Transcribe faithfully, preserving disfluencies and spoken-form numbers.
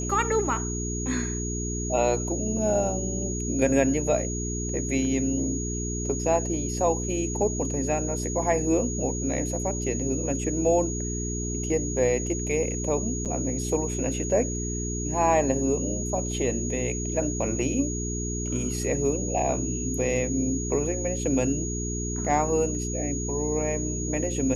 có đúng không ạ? Ờ, cũng ờ, gần gần như vậy. Tại vì ừm, thực ra thì sau khi code một thời gian nó sẽ có hai hướng. Một là em sẽ phát triển hướng là chuyên môn, thì thiên về thiết kế hệ thống, làm thành solution architect. Thứ hai là hướng phát triển về kỹ năng quản lý, thì sẽ hướng là về project management, cao hơn thì sẽ là program management.